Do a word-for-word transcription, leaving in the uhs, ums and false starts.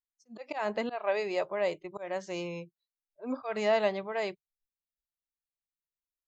Siento que antes la revivía por ahí, tipo, era así, el mejor día del año por ahí.